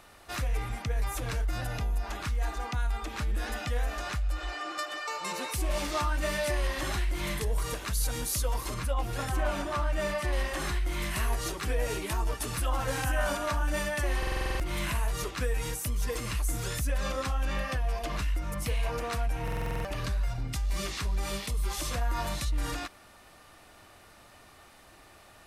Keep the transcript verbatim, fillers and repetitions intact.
خیلی بهتره پول یه جا منو میبینه میگه اینجا تهرانه دخترشم شاخ دافن تهرانه هر جا بری هوا تو داره تهرانه هر جا بری یه سوژه ای هست تهرانه تهرانه میکنی روز و شب